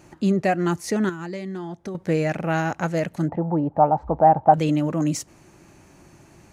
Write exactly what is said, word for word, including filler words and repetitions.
internazionale noto per aver contribuito alla scoperta dei neuroni